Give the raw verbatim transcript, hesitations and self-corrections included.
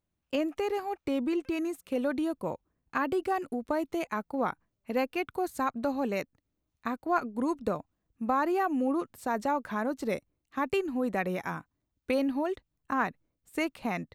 ᱮᱱᱛᱮᱨᱮᱦᱚᱸ table tennis ᱠᱷᱮᱞᱚᱸᱰᱤᱭᱟᱹ ᱠᱚ ᱟᱹᱰᱤᱜᱟᱱ ᱩᱯᱟᱹᱭᱛᱮ ᱟᱠᱚᱣᱟᱜ ᱨᱮᱠᱮᱴ ᱠᱚ ᱥᱟᱵ ᱫᱚᱦᱚ ᱞᱮᱫ, ᱟᱠᱚᱣᱟᱜ ᱜᱨᱩᱯ ᱫᱚ ᱵᱟᱨᱭᱟ ᱢᱩᱲᱩᱫ ᱥᱟᱡᱟᱣ ᱜᱷᱟᱨᱚᱸᱡᱽ ᱨᱮ ᱦᱟᱹᱴᱤᱧ ᱦᱩᱭ ᱫᱟᱲᱮᱭᱟᱜᱼᱟ, ᱯᱮᱱᱦᱳᱞᱰ ᱟᱨ ᱥᱮᱠᱦᱮᱱᱰ ᱾